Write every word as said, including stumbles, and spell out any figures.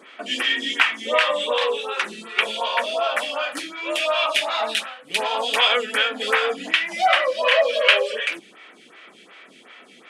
Oh, I remember.